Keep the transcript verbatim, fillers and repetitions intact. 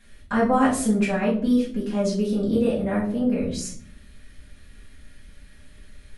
I bought some dried beef because we can eat it in our fingers.